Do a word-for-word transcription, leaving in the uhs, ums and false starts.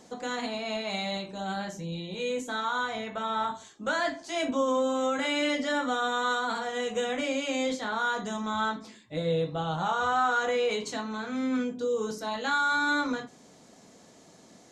कहे कसी साहिबा, बच्चे बूढ़े जवाहर घड़ी शादमा, ए बहारे चमन तू सलामत।